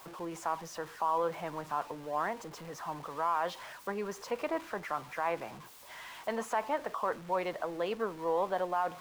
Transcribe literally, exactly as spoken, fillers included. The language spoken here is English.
A police officer followed him without a warrant into his home garage, where he was ticketed for drunk driving. In the second, the court voided a labor rule that allowed